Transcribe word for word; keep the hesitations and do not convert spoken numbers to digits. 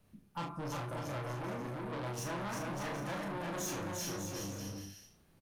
Ha posat a la zona les zones de recomanacions.